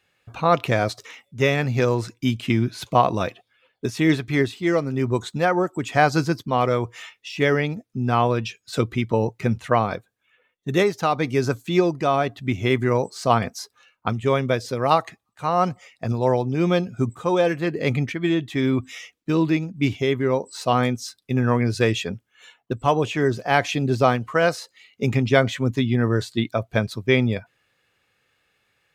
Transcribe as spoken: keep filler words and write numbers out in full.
podcast, Dan Hill's E Q Spotlight. The series appears here on the New Books Network, which has as its motto, sharing knowledge so people can thrive. Today's topic is a field guide to behavioral science. I'm joined by Sarak Khan and Laurel Newman, who co-edited and contributed to Building Behavioral Science in an Organization. The publisher is Action Design Press in conjunction with the University of Pennsylvania.